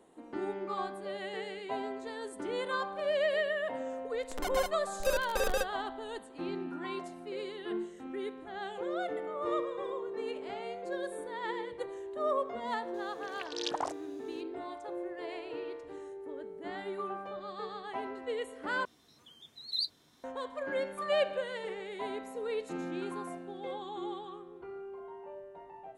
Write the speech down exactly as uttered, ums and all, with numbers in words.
Whom God's angels did appear, which put the shepherds in great fear. Prepare and go, the angel said, to Bethlehem. Be not afraid, for there you'll find this happy, a princely babe, sweet Jesus born.